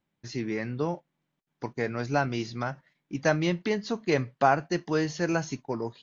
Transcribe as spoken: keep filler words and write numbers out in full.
recibiendo porque no es la misma. Y también pienso que en parte puede ser la psicología